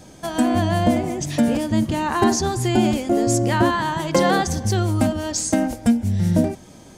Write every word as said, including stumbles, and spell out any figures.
Building castles in the sky, just the two of us.